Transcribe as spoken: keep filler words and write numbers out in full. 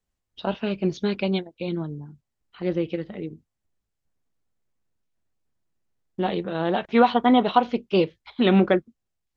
مش عارفة هي كان اسمها كان يا مكان ولا حاجة زي كده تقريبا. لا يبقى لا، في واحدة تانية بحرف الكاف لأم كلثوم.